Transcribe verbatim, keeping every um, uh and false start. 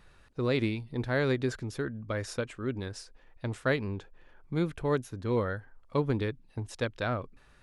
The lady, entirely disconcerted by such rudeness, and frightened, moved towards the door, opened it, and stepped out.